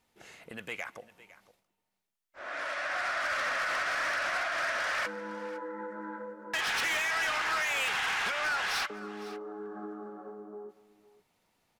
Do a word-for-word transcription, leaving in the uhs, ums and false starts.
in the Big Apple.